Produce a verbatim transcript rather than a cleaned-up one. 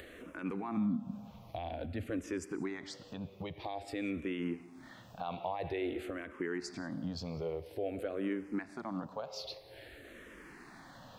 And the one uh, difference is that we actually in, we pass in the um, I D from our queries during using the form value method on request.